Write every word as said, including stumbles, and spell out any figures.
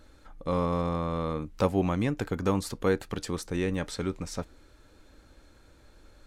э, того момента, когда он вступает в противостояние абсолютно со